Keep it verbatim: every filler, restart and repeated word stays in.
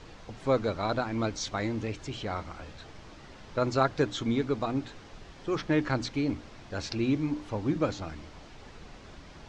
Opfer gerade einmal zweiundsechzig Jahre alt. Dann sagt er zu mir gewandt, so schnell kann's gehen, das Leben vorüber sein.